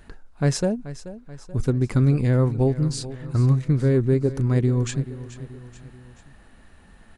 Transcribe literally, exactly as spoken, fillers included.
I said, with a becoming air of boldness, and looking very big at the mighty ocean.